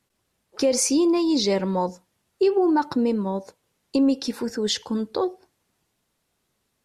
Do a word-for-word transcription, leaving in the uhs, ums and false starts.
Kker syin ay ijiṛmeḍ, iwumi aqmimeḍ, imi k-ifut uckunṭuḍ?